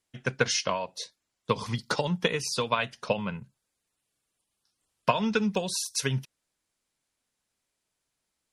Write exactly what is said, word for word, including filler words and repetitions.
der Staat. Doch wie konnte es so weit kommen? Bandenboss zwingt